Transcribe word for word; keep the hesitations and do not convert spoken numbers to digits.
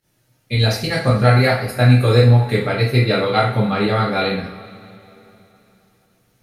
En la esquina contraria está Nicodemo, que parece dialogar con María Magdalena.